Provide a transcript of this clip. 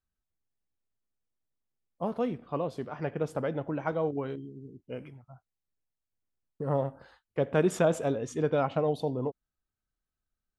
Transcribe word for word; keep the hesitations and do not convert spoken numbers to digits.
اه طيب خلاص، يبقى احنا كده استبعدنا كل حاجه و اه. كنت لسه اسال اسئله تانية عشان اوصل لنقطه.